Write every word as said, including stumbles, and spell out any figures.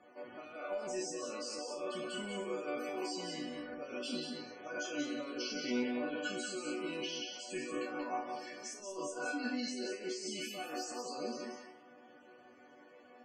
this is to foresee key actually shipping on the two hundred inch Swift camera. So that is H D five thousand.